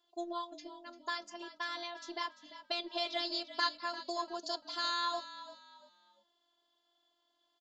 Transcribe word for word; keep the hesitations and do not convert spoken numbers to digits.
กูมองถึงน้ำตาชะลิตาแล้วที่แบบเป็นเพชรระยิบปากทั้งตัวหัวจดเท้า